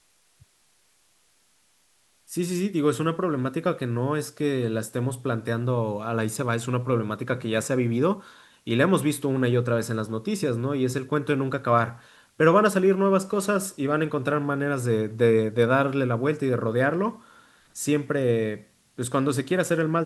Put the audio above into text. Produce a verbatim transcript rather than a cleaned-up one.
Sí, sí, sí, digo, es una problemática que no es que la estemos planteando a la ahí se va, es una problemática que ya se ha vivido y la hemos visto una y otra vez en las noticias, ¿no? Y es el cuento de nunca acabar. Pero van a salir nuevas cosas y van a encontrar maneras de, de, de darle la vuelta y de rodearlo. Siempre, pues cuando se quiere hacer el mal.